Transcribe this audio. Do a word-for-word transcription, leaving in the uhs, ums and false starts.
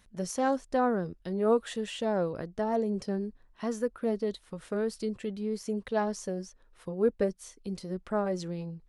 The South Durham and Yorkshire Show at Darlington has the credit for first introducing classes for whippets into the prize ring.